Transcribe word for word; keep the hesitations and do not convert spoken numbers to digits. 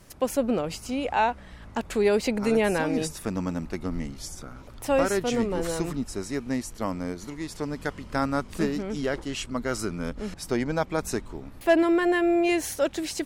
sposobności, a, a czują się gdynianami. Ale co jest fenomenem tego miejsca? Co Parę jest fenomenem? Dźwigów, suwnice z jednej strony, z drugiej strony kapitana, ty mhm. i jakieś magazyny. Mhm. Stoimy na placyku. Fenomenem jest oczywiście